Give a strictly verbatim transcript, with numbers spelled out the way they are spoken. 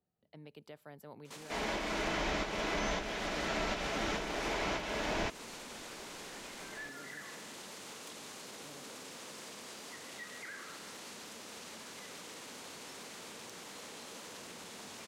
and make a difference in what we do.